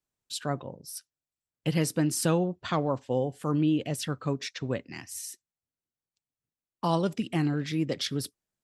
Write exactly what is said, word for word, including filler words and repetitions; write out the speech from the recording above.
struggles. It has been so powerful for me as her coach to witness all of the energy that she was